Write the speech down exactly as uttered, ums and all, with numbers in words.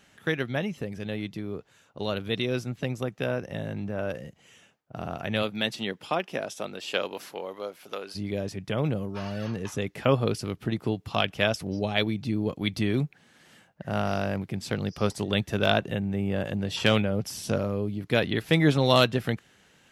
creator of many things. I know you do a lot of videos and things like that. And uh, uh, I know I've mentioned your podcast on the show before, but for those of you guys who don't know, Ryan is a co-host of a pretty cool podcast, Why We Do What We Do. Uh, and we can certainly post a link to that in the uh, in the show notes. So you've got your fingers in a lot of different